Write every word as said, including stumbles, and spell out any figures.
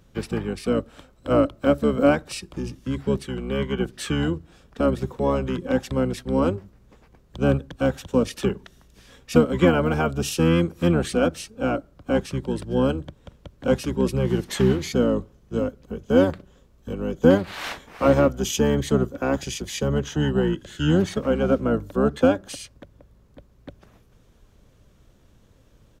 just in here. So uh, f of x is equal to negative two times the quantity x minus one, then x plus two. So again, I'm going to have the same intercepts at x equals one, x equals negative two, so that right there and right there. I have the same sort of axis of symmetry right here, so I know that my vertex